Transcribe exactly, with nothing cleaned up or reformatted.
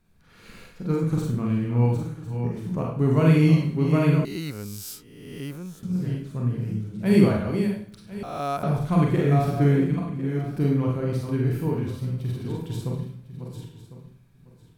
It doesn't cost me money anymore. But we're running. We're running even. Even. It's running even. Anyway, oh yeah. Uh, I'm kind of getting into doing doing like I used to do before. Just just just just.